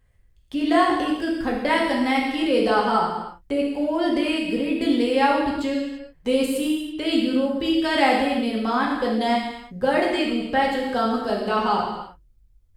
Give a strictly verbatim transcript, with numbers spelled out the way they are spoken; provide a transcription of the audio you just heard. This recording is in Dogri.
किला इक खड्ढै कन्नै घिरे दा हा ते कोल दे ग्रिड लेआउट च देसी ते यूरोपी घरै दे निर्माण कन्नै गढ़ दे रूपै च कम्म करदा हा।